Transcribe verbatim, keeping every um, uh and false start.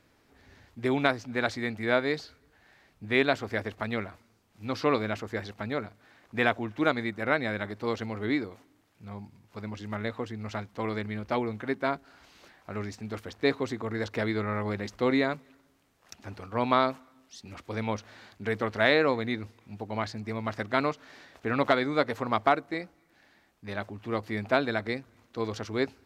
de una de las identidades de la sociedad española, no solo de la sociedad española, de la cultura mediterránea de la que todos hemos bebido. No podemos ir más lejos, irnos al toro del Minotauro en Creta, a los distintos festejos y corridas que ha habido a lo largo de la historia, tanto en Roma, nos podemos retrotraer o venir un poco más en tiempos más cercanos, pero no cabe duda que forma parte de la cultura occidental de la que todos a su vez